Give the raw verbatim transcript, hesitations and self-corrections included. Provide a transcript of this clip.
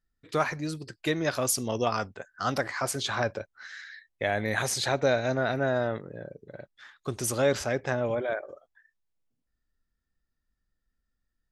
واحد يظبط الكيمياء خلاص الموضوع عدى. عندك حسن شحاتة، يعني حسن شحاتة انا انا كنت صغير ساعتها ولا.